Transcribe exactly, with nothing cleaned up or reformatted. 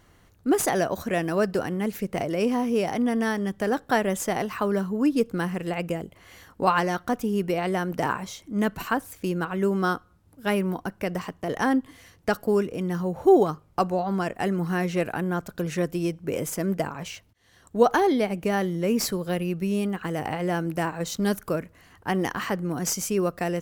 مسألة أخرى نود أن نلفت إليها هي أننا نتلقى رسائل حول هوية ماهر العقال وعلاقته بإعلام داعش. نبحث في معلومة غير مؤكدة حتى الآن تقول إنه هو أبو عمر المهاجر الناطق الجديد باسم داعش. وآل العقال ليسوا غريبين على إعلام داعش. نذكر أن أحد مؤسسي وكالة